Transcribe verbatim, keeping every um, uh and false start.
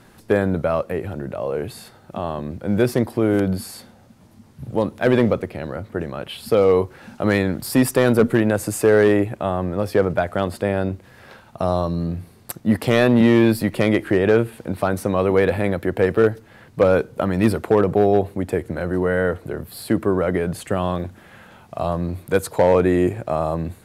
Spend about eight hundred dollars. Um, and this includes, well, everything but the camera, pretty much. So, I mean, C-stands are pretty necessary, um, unless you have a background stand. Um, you can use, you can get creative and find some other way to hang up your paper. But, I mean, these are portable. We take them everywhere. They're super rugged, strong. Um, that's quality. Um,